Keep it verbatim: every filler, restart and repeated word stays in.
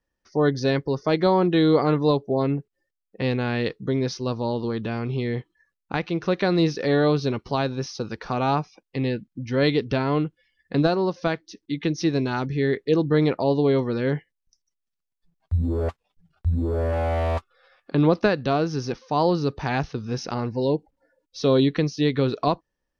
For example, if I go into envelope one and I bring this level all the way down here, I can click on these arrows and apply this to the cutoff, and it drag it down, and that'll affect, you can see the knob here, it'll bring it all the way over there. And what that does is it follows the path of this envelope. So you can see it goes up